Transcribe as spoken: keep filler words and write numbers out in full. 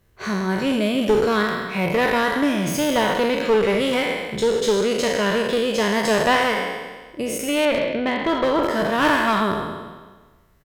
हमारी नई दुकान हैदराबाद में ऐसे इलाके में खुल रही है जो चोरी चकारी के लिए जाना जाता है, इसलिए मैं तो बहुत घबरा रहा हूँ।